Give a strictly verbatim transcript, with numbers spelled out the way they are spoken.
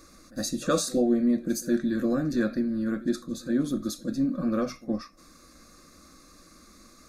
А сейчас слово имеет представитель Ирландии от имени Европейского Союза господин Андраш Кош.